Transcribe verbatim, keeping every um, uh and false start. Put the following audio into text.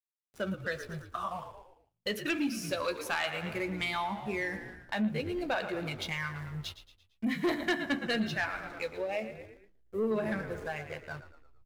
some of the prisoners. Oh, it's gonna be so exciting getting mail here. I'm thinking about doing a challenge. A challenge giveaway. Ooh, I haven't decided though.